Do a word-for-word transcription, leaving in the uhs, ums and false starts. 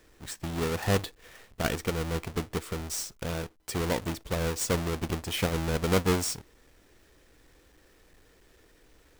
it's the year ahead. That is going to make a big difference uh, to a lot of these players. Some will begin to shine more than others.